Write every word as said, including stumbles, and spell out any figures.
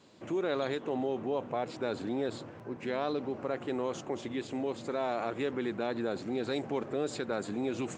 Ela retomou boa parte das linhas, o diálogo para que nós conseguíssemos mostrar a viabilidade das linhas, a importância das linhas, o